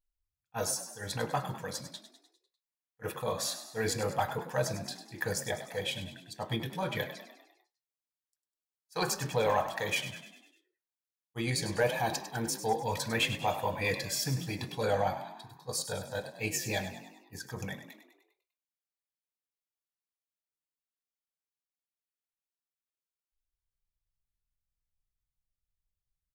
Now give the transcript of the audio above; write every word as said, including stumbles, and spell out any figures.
as there is no backup present. But of course, there is no backup present because the application has not been deployed yet. So let's deploy our application. We're using Red Hat Ansible Automation Platform here to simply deploy our app to the cluster that A C M is governing.